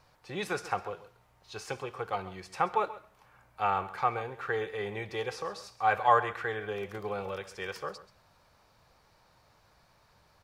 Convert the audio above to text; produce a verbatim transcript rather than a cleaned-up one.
To use this template, just simply click on Use Template, um, come in, create a new data source. I've already created a Google Analytics data source.